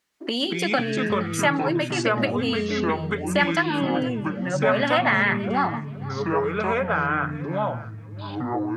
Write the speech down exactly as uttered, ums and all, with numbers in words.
Tí, chứ Tí còn chứ còn xem mỗi mấy cái xem bệnh vịnh mỗi mấy cái thì bệnh vịnh xem chắc thì nửa xem buổi là hết chắc à, đúng không? nửa buổi là hết à, đúng không?